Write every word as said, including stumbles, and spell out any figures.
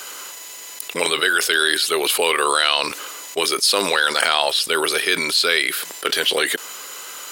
One of the bigger theories that was floated around was that somewhere in the house there was a hidden safe, potentially